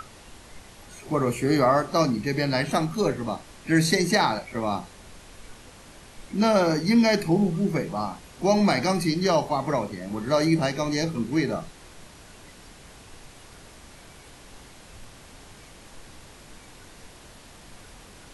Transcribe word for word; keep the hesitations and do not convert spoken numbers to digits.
或者学员到你这边来上课是吧？这是线下的是吧？那应该投入不菲吧？光买钢琴就要花不少钱，我知道一台钢琴很贵的。